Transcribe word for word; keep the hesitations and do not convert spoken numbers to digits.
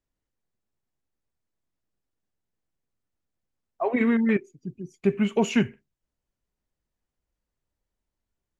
Ah oui, oui, oui, c'était c'était plus au sud.